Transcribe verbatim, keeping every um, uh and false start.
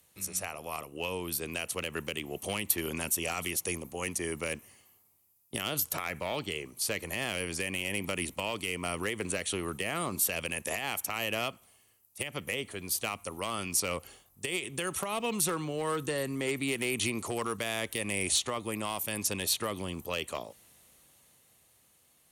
mm-hmm. has had a lot of woes, and that's what everybody will point to, and that's the obvious thing to point to. But, you know, it was a tie ball game. Second half, it was any anybody's ball game. Uh, Ravens actually were down seven at the half, tie it up. Tampa Bay couldn't stop the run, so they their problems are more than maybe an aging quarterback and a struggling offense and a struggling play call.